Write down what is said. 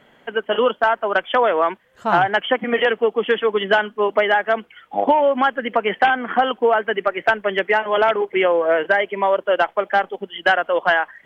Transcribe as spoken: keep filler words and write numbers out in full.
د څلور ساعت ورک شوی وم نقشه کې مې ډېر کوشش وکړو چې ځان پیدا کړم خو ماته د پاکستان خلکو هلته د پاکستان پنجابیان ولاړو په یو ځای کې ما ورته د خپل کار ته خو چې دا راته وښیه